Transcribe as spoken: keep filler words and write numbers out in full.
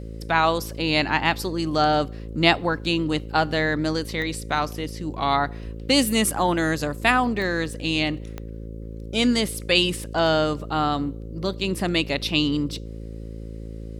spouse, and I absolutely love networking with other military spouses who are business owners or founders, and in this space of um, looking to make a change